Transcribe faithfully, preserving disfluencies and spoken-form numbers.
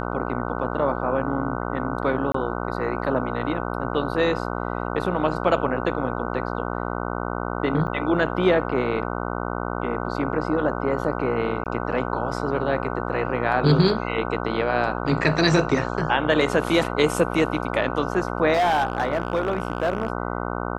porque mi papá trabajaba en un, en un pueblo que se dedica a la minería. Entonces, eso nomás es para ponerte como en contexto. Ten, tengo una tía que, que pues siempre ha sido la tía esa que, que trae cosas, ¿verdad? Que te trae regalos, uh-huh. que, que te lleva... Me encantan esa tía. Ándale, esa tía, esa tía típica. Entonces fue a, allá al pueblo a visitarnos